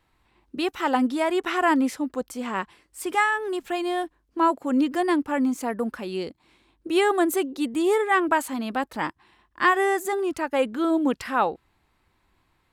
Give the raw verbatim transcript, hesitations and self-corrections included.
बे फालांगियारि भारानि सम्पथिहा सिगांनिफ्रायनो मावख'नि गोनां फार्निचार दंखायो, बेयो मोनसे गिदिर रां बासायनाय बाथ्रा आरो जोंनि थाखाय गोमोथाव।